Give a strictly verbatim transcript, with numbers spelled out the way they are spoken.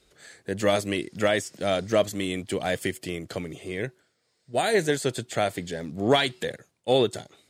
that drives me drives uh, drops me into I fifteen coming here. Why is there such a traffic jam right there all the time?